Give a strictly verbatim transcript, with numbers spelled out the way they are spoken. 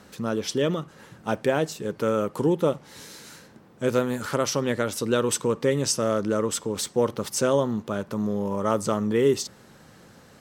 в финале шлема. Опять, это круто. Это хорошо, мне кажется, для русского тенниса, для русского спорта в целом, поэтому рад за Андрея.